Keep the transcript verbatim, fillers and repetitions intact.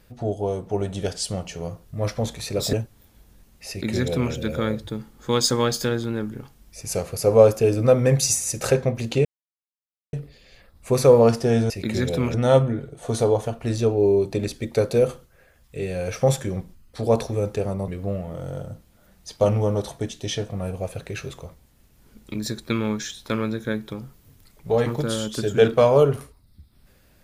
pour, euh, pour le divertissement, tu vois. Moi, je pense que c'est la C'est c'est que exactement, je suis d'accord euh, avec toi. Faudrait savoir rester raisonnable, là. c'est ça, faut savoir rester raisonnable, même si c'est très compliqué. Faut savoir rester raisonnable. C'est que euh, Exactement. raisonnable, faut savoir faire plaisir aux téléspectateurs. Et euh, je pense qu'on pourra trouver un terrain d'entente. Mais bon, euh, c'est pas nous à notre petite échelle qu'on arrivera à faire quelque chose, quoi. Exactement, ouais, je suis totalement d'accord avec toi. Bon, Franchement, écoute, t'as, sur t'as ces tout belles dit. paroles,